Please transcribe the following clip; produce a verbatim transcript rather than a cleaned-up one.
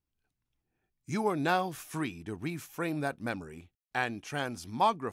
You are now free to reframe that memory and transmogrify